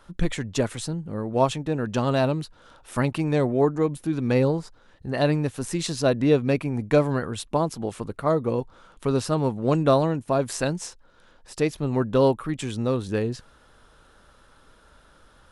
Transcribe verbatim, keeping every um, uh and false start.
Picture Jefferson or Washington or John Adams franking their wardrobes through the mails and adding the facetious idea of making the government responsible for the cargo for the sum of one dollar and five cents. Statesmen were dull creatures in those days.